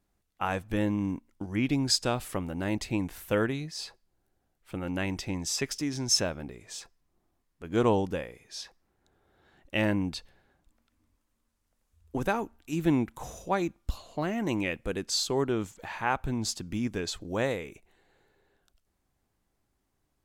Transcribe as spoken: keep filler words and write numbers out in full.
I've been reading stuff from the nineteen thirties, from the nineteen sixties and seventies, the good old days. And without even quite planning it, but it sort of happens to be this way,